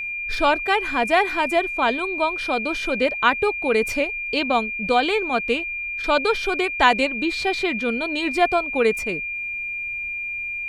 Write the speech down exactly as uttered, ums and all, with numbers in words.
সরকার হাজার হাজার ফালুন গং সদস্যদের আটক করেছে এবং দলের মতে, সদস্যদের তাদের বিশ্বাসের জন্য নির্যাতন করেছে।